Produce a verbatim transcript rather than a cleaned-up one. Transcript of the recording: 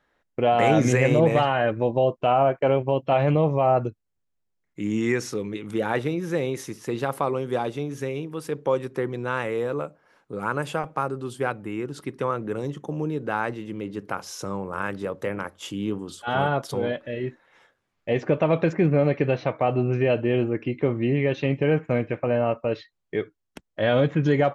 Pra Bem me zen, né? renovar. Eu vou voltar, eu quero voltar renovado. Isso, mi- viagem zen. Se você já falou em viagem zen, você pode terminar ela lá na Chapada dos Veadeiros, que tem uma grande comunidade de meditação lá, de alternativos. uma- Ah, pô, São, é, é isso. É isso que eu tava pesquisando aqui da Chapada dos Veadeiros aqui, que eu vi e achei interessante. Eu falei, nossa, acho que eu... É antes de ligar